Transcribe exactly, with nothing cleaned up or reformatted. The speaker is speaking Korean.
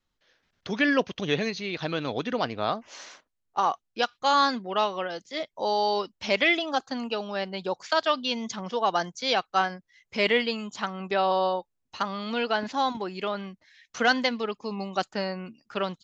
독일로 보통 여행지 가면은 어디로 많이 가? 아, 약간 뭐라 그래야지? 어, 베를린 같은 경우에는 역사적인 장소가 많지? 약간 베를린 장벽, 박물관 섬, 뭐 이런 브란덴부르크 문 같은 그런